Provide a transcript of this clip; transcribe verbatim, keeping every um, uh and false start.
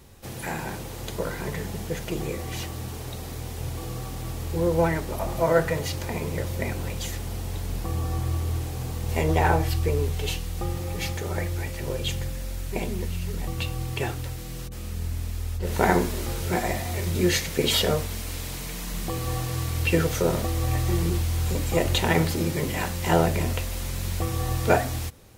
uh, for one hundred fifty years. We're one of Oregon's pioneer families. And now it's being dis destroyed by the waste management dump. The farm uh, used to be so beautiful and at times even elegant. But